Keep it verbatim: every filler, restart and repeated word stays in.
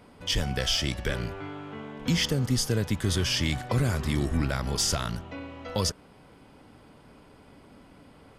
Csendességben. Isten tiszteleti közösség a rádió hullámhosszán. Az